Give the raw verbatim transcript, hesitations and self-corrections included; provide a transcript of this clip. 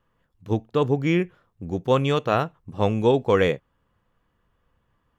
ভুক্তভোগীৰ গোপনীয়তা ভংগও কৰে